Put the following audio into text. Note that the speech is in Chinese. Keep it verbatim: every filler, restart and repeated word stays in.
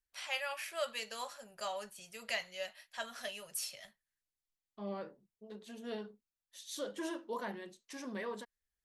拍照设备都很高级，就感觉他们很有钱。呃，那就是是就是我感觉就是没有在